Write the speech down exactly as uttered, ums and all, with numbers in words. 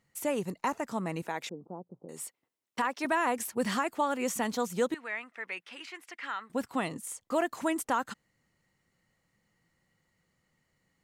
safe and ethical manufacturing practices. Pack your bags with high-quality essentials you'll be wearing for vacations to come with Quince. Go to quince dot com.